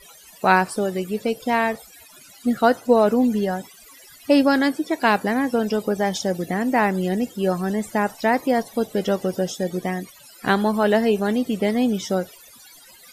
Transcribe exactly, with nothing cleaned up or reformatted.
با افسردگی فکر کرد میخواد بارون بیاد. حیواناتی که قبلا از آنجا گذشته بودند در میان گیاهان سبز ردی از خود به جا گذاشته بودند، اما حالا حیوانی دیده نمیشد.